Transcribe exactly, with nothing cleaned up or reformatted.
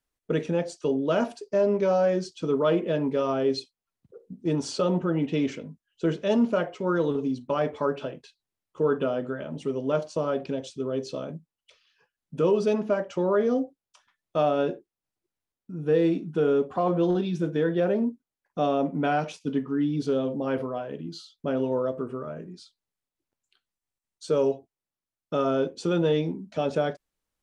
but it connects the left n guys to the right n guys in some permutation. So there's n factorial of these bipartite chord diagrams where the left side connects to the right side. Those n factorial, uh, they the probabilities that they're getting um, match the degrees of my varieties, my lower upper varieties. So, uh, so then they contact